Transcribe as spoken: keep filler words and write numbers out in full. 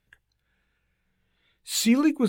Selig was